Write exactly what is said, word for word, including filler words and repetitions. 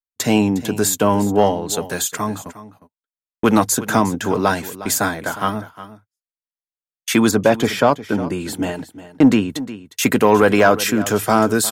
tamed to the stone walls of their stronghold, would not succumb to a life beside a hearth. She was a better shot than these men. Indeed, she could already outshoot her father's